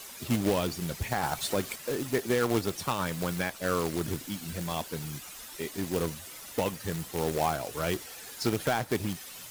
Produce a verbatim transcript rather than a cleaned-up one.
he was in the past. Like, th- there was a time when that error would have eaten him up and it, it would have bugged him for a while, right? So the fact that he